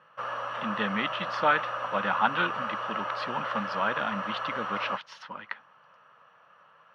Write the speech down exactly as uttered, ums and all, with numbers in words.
In der Meiji-Zeit war der Handel und die Produktion von Seide ein wichtiger Wirtschaftszweig.